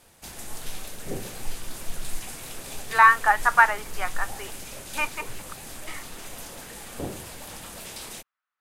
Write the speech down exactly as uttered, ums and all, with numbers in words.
Blanca, esa paradisíaca, sí.